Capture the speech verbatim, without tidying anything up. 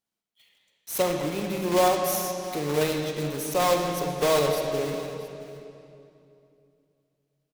Some bleeding rocks can range in the thousands of dollars today.